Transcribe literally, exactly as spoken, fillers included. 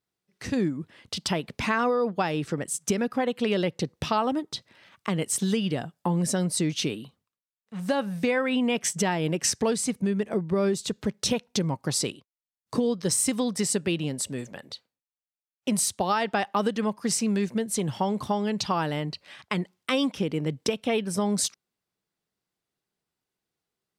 coup to take power away from its democratically elected parliament and its leader, Aung San Suu Kyi. The very next day, an explosive movement arose to protect democracy, called the Civil Disobedience Movement. Inspired by other democracy movements in Hong Kong and Thailand, and anchored in the decades-long